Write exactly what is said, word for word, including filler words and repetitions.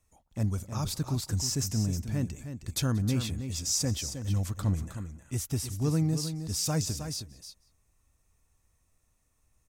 And with and obstacles, with obstacles consistently impending, impending, determination, determination is essential, essential in overcoming, in overcoming them. them. It's this it's willingness, willingness, decisiveness, decisiveness